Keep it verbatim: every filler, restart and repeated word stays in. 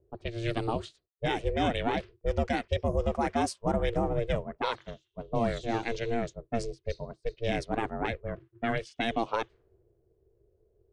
What teaches you the most? Yeah, humility, right? We look at people who look like us, what do we normally do? We're doctors, we're lawyers, yeah, engineers, we're business people, we're C P As, whatever, right? We're very stable, high